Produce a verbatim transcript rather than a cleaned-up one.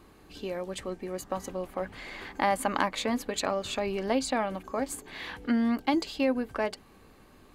here, which will be responsible for uh, some actions, which I'll show you later on, of course. Um, and here we've got